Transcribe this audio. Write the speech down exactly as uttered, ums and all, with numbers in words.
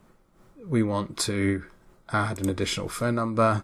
we want to add an additional phone number.